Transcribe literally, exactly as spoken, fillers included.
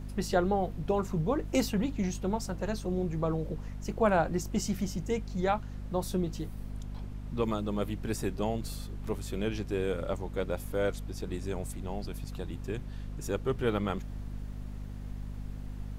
spécialement dans le football, et celui qui justement s'intéresse au monde du ballon rond. C'est quoi la, les spécificités qu'il y a dans ce métier? Dans ma, dans ma vie précédente professionnelle, j'étais avocat d'affaires spécialisé en finance et fiscalité. Et c'est à peu près la même chose.